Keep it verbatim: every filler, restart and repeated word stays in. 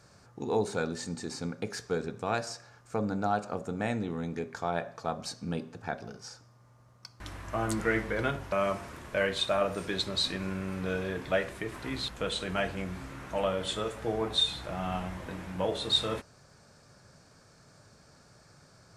We'll also listen to some expert advice from the night of the Manly Warringah Kayak Club's Meet the Paddlers. I'm Greg Bennett. Uh, Barry started the business in the late fifties, firstly making hollow surfboards, uh, and balsa surf.